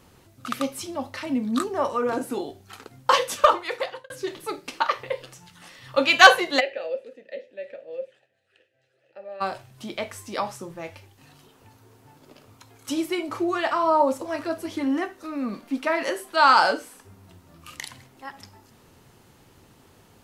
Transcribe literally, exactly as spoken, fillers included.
Die verziehen auch keine Miene oder so. Alter, mir wäre das viel zu kalt. Okay, das sieht lecker aus. Das sieht echt lecker aus. Aber die Eggs, die auch so weg. Die sehen cool aus. Oh mein Gott, solche Lippen. Wie geil ist das? Ja.